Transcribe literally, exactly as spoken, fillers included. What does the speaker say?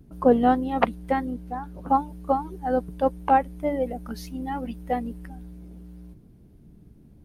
Colonia británica, Hong Kong adoptó parte de la cocina británica.